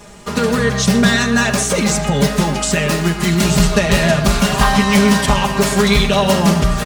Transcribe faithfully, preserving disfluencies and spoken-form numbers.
The rich man that sees poor folks and refuses them. How can you talk of freedom